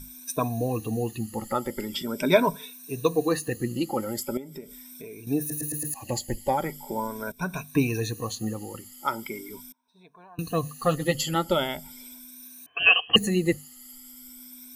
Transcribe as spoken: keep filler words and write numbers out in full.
sta molto molto importante per il cinema italiano, e dopo queste pellicole onestamente eh, inizio ad aspettare con tanta attesa i suoi prossimi lavori, anche io. Sì, poi un'altra cosa che ti ho accennato è questa di